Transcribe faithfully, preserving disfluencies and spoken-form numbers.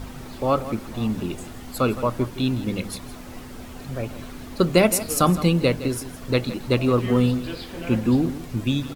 for fifteen days, sorry, for fifteen minutes, right? So that's something that is that that you are going to do week